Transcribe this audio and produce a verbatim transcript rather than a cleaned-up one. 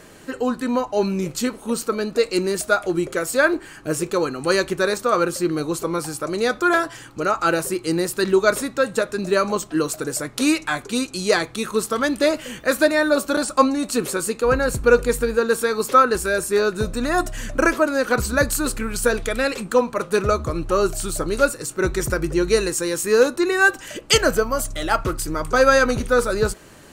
El último Omnichip justamente en esta ubicación. Así que bueno, voy a quitar esto a ver si me gusta más esta miniatura. Bueno, ahora sí, en este lugarcito ya tendríamos los tres aquí, aquí y aquí justamente estarían los tres Omnichips. Así que bueno, espero que este video les haya gustado, les haya sido de utilidad. Recuerden dejar su like, suscribirse al canal y compartirlo con todos sus amigos. Espero que esta videoguía les haya sido de utilidad y nos vemos en la próxima. Bye bye amiguitos, adiós.